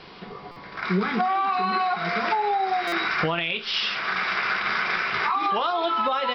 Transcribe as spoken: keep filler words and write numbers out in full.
One H. Well, let's buy that.